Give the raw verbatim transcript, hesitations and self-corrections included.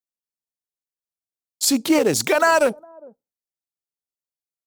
Si quieres ganar,